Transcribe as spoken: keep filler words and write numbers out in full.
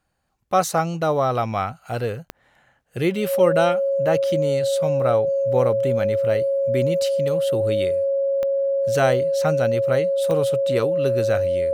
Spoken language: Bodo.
पासां दावा लामा आरो रिडिफ'र्डआ दाखिनी चमराव बरफ दैमानिफ्राय बेनि थिखिनियाव सौहैयो, जाय सानजानिफ्राय सरस्वतीआव लोगो जाहैयो।